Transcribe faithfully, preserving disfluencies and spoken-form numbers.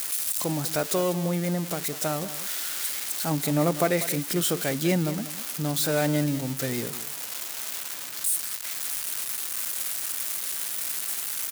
como está todo muy bien empaquetado, aunque no lo parezca, incluso cayéndome, no se daña ningún pedido.